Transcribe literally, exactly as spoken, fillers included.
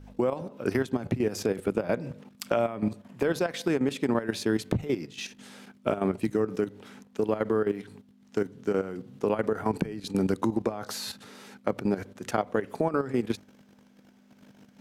Well, here's my P S A for that. Um, there's actually a Michigan Writer Series page. Um, if you go to the, the library, the, the, the library homepage, and then the Google box up in the, the top right corner, you just